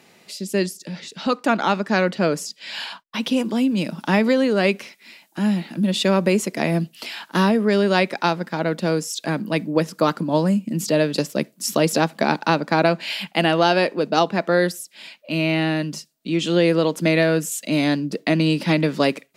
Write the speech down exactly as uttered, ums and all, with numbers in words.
She says, hooked on avocado toast. I can't blame you. I really like, uh, I'm going to show how basic I am. I really like avocado toast, um, like with guacamole instead of just like sliced avoc- avocado. And I love it with bell peppers and usually little tomatoes and any kind of like